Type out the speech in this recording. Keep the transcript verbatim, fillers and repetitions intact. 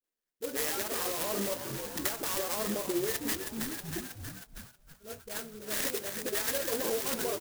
هي جت على ارمط جت على ارمط ووقفت يعني الله اكبر.